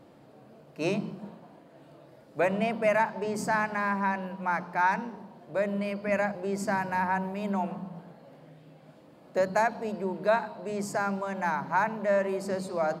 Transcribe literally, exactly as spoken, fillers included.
Ki benih perak bisa nahan makan, benih perak bisa nahan minum, tetapi juga bisa menahan dari sesuatu